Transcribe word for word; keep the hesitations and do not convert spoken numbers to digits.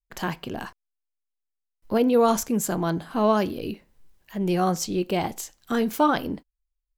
spectacular. When you're asking someone, how are you? And the answer you get, I'm fine,